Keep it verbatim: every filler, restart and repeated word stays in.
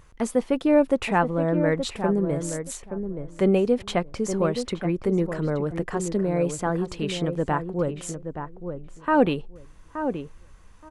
As the figure of the traveler emerged from the mists, the native checked his horse to greet the newcomer with the customary salutation of the backwoods. "Howdy." "Howdy."